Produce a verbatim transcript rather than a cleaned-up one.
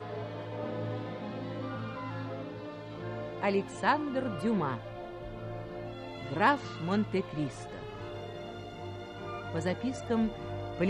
Александр Дюма. Граф Монте-Кристо. По запискам